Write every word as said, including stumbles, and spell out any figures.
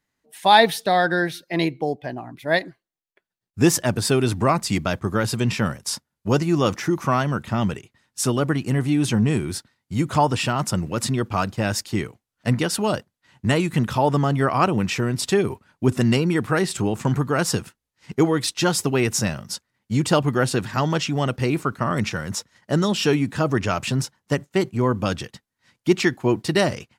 five starters, and eight bullpen arms, right? This episode is brought to you by Progressive Insurance. Whether you love true crime or comedy, celebrity interviews or news, you call the shots on what's in your podcast queue. And guess what? Now you can call them on your auto insurance too with the Name Your Price tool from Progressive. It works just the way it sounds. You tell Progressive how much you want to pay for car insurance, and they'll show you coverage options that fit your budget. Get your quote today